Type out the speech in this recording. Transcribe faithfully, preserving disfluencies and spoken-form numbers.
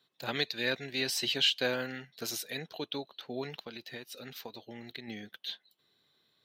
Damit werden wir sicherstellen, dass das Endprodukt hohen Qualitätsanforderungen genügt.